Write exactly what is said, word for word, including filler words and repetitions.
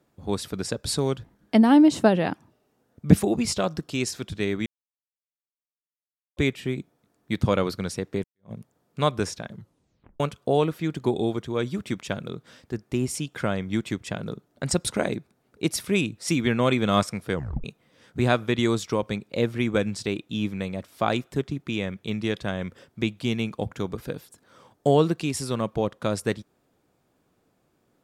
host for this episode. And I'm Ishwarya. Before we start the case for today, we Patreon. You thought I was going to say Patreon. Not this time. I want all of you to go over to our YouTube channel, the Desi Crime YouTube channel, and subscribe. It's free. See, we're not even asking for your money. We have videos dropping every Wednesday evening at five thirty p.m. India time, beginning October fifth. All the cases on our podcast that